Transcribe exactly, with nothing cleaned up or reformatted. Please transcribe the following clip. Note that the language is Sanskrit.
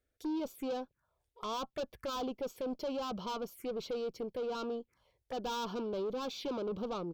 कियस्य आपत्कालिकसञ्चयाभावस्य विषये चिन्तयामि तदाहं नैराश्यम् अनुभवामि।